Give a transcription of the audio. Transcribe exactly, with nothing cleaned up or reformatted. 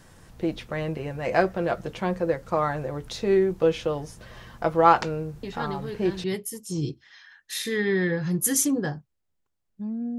peach brandy, and they opened up the trunk of their car, and there were two bushels of rotten um, peach. 是很自信的。